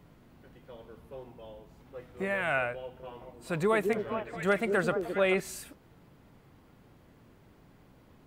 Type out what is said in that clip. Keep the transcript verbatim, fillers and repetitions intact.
fifty caliber foam balls, like the yeah. Qualcomm. So do I think do I think there's a place?